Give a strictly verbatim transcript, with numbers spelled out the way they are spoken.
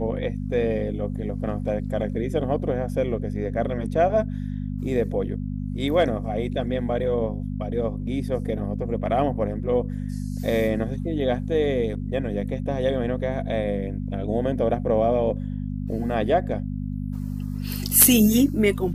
este, lo que, lo que nos caracteriza a nosotros es hacer lo que sí de carne mechada y de pollo. Y bueno, hay también varios, varios guisos que nosotros preparamos. Por ejemplo, eh, no sé si llegaste, bueno, ya que estás allá, me imagino que eh, en algún momento habrás probado una hallaca. Sí, me compré